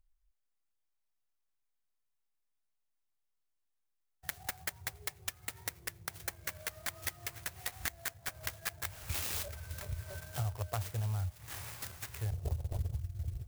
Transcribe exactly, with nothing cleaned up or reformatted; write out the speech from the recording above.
Aku lepaskan emang.